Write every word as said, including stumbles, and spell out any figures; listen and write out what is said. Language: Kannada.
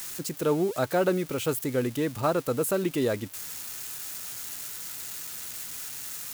ಚಿತ್ರವು ಅಕಾಡೆಮಿ ಪ್ರಶಸ್ತಿಗಳಿಗೆ ಭಾರತದ ಸಲ್ಲಿಕೆಯಾಗಿತ್ತು.